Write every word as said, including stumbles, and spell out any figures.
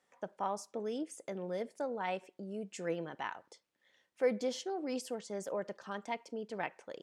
the false beliefs and live the life you dream about. For additional resources or to contact me directly,